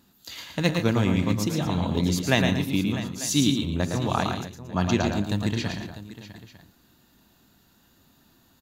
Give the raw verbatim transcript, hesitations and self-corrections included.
Ed ecco che noi vi consigliamo degli splendidi film, sì in black and white, ma girati in tempi recenti.